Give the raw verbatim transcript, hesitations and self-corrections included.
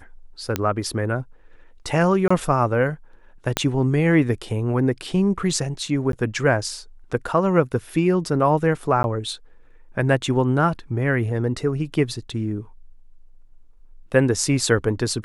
said Labismena. "Tell your father that you will marry the king when the king presents you with a dress, the color of the fields and all their flowers, and that you will not marry him until he gives it to you." Then the sea serpent disappeared.